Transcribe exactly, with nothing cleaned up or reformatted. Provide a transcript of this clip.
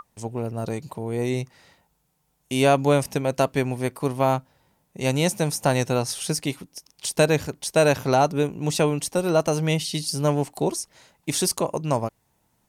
w ogóle na rynku. I, i ja byłem w tym etapie, mówię, kurwa, ja nie jestem w stanie teraz wszystkich czterech, czterech lat, bym, musiałbym cztery lata zmieścić znowu w kurs i wszystko od nowa.